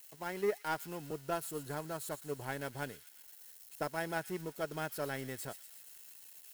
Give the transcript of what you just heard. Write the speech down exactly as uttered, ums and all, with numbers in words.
तपाईले आफ्नो मुद्दा सुल्झाउन सक्नु भएन भने तपाईमाथि मुकदमा चलाइनेछ।